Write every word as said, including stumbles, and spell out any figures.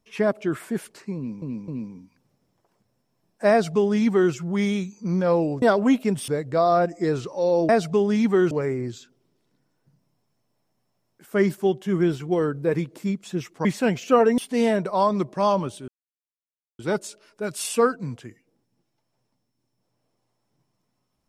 chapter fifteen. As believers, we know, yeah, we can say that God is all, as believers, ways faithful to His word, that He keeps His promise. He's saying, starting, stand on the promises. That's, that's certainty.